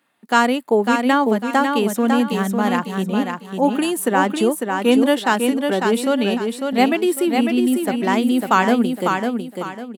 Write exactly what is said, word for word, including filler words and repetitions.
સરકારે કોવિડના વધતા કેસોને ધ્યાનમાં રાખીને ઓગણીસ રાજ્યો કેન્દ્ર શાસિત પ્રદેશોને રેમડેસિવિરની સપ્લાયની ફાળવણી કરી.